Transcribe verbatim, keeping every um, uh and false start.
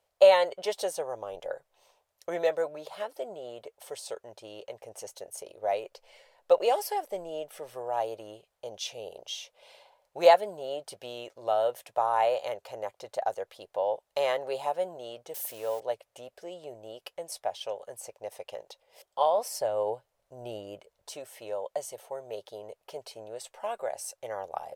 And just as a reminder, remember, we have the need for certainty and consistency, right? But we also have the need for variety and change. We have a need to be loved by and connected to other people, and we have a need to feel like deeply unique and special and significant. Also need to feel as if we're making continuous progress in our lives.